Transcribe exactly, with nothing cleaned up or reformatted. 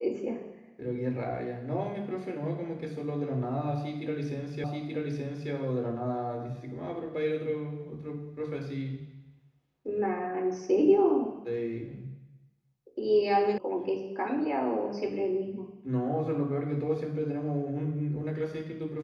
Decía. Pero qué rabia. No, mi profe no, como que solo de la nada, así tira licencia, así tira licencia, o de la nada dice así como, ah, pero para ir otro, otro profe así. Nah, ¿en serio? Sí. ¿Y algo como que cambia o siempre el mismo? No, o sea, lo peor que todo, siempre tenemos un- una clase distinta de